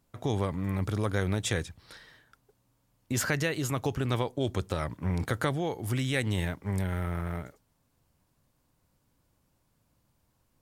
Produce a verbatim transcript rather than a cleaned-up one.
такого предлагаю начать. Исходя из накопленного опыта, каково влияние